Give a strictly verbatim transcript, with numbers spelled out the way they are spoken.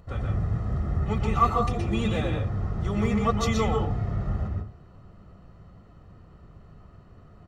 उनकी आंखों की उम्मीद है, ये उम्मीद मत छीनो।